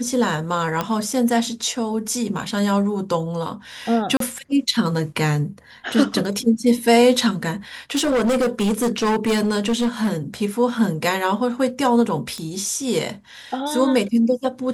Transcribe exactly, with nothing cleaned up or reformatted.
西兰嘛，然后现在是秋季，马上要入冬了，嗯，就非常的干，就是整个天气非常干，就是我那个鼻子周边呢，就是很皮肤很干，然后会会掉那种皮屑，所以我每啊，天都在不